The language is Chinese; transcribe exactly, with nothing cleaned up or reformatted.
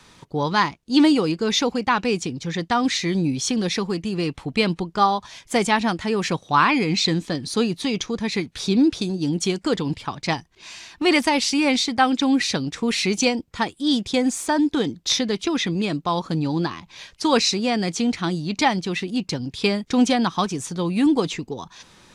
国外因为有一个社会大背景，就是当时女性的社会地位普遍不高，再加上她又是华人身份，所以最初她是频频迎接各种挑战。为了在实验室当中省出时间，她一天三顿吃的就是面包和牛奶，做实验呢经常一站就是一整天，中间呢好几次都晕过去过。